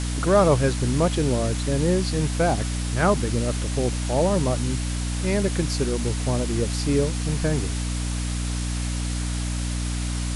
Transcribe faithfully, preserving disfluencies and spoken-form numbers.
The grotto has been much enlarged and is, in fact, now big enough to hold all our mutton and a considerable quantity of seal and penguin.